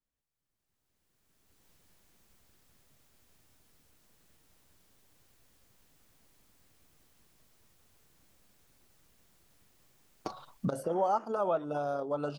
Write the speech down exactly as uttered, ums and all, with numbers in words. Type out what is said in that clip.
بس هو احلى ولا ولا